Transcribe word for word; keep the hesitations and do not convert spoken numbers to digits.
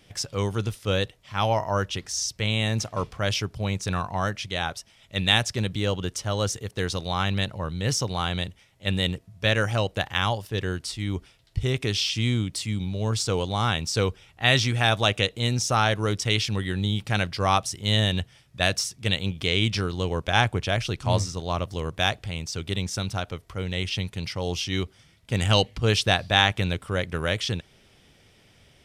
over the foot, how our arch expands, our pressure points and our arch gaps, and that's going to be able to tell us if there's alignment or misalignment, and then better help the outfitter to pick a shoe to more so align. So as you have like an inside rotation where your knee kind of drops in, that's going to engage your lower back, which actually causes mm. a lot of lower back pain. So getting some type of pronation control shoe can help push that back in the correct direction.